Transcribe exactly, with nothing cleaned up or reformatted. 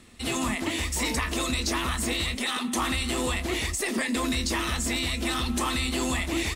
Sitaki unicharazie kila mtu anijue, sipendi unicharazie kila mtu anijue.